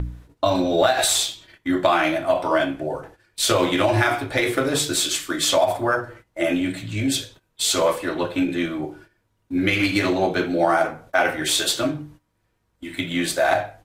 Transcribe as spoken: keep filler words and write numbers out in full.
unless you're buying an upper end board. So you don't have to pay for this. This is free software and you could use it. So if you're looking to maybe get a little bit more out of, out of your system, you could use that.